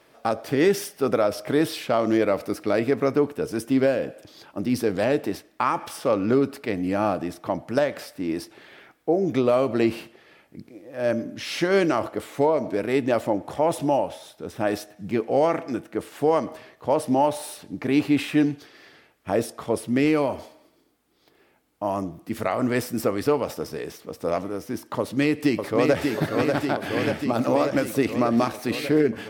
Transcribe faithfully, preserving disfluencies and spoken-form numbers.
Atheist oder als Christ schauen wir auf das gleiche Produkt, das ist die Welt. Und diese Welt ist absolut genial, die ist komplex, die ist unglaublich ähm, schön auch geformt. Wir reden ja vom Kosmos, das heißt geordnet, geformt. Kosmos im Griechischen heißt Kosmeo. Und die Frauen wissen sowieso, was das ist. Was das, das ist Kosmetik, Kosmetik, oder? Kosmetik, oder? Man ordnet sich, man macht sich schön.